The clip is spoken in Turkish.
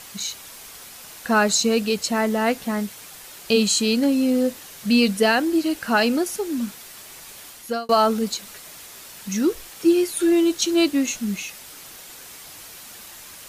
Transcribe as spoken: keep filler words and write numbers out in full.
Karşıya geçerlerken eşeğin ayağı birdenbire kaymasın mı? Zavallıcık cup diye suyun içine düşmüş.